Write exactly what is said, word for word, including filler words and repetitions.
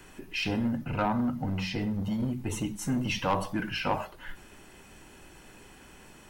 Shen Ran und Shen Di besitzen die Staatsbürgerschaft.